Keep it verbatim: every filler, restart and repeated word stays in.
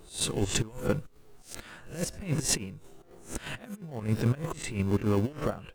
all too often. Let's paint the scene. Every morning the medical team will do a walk round.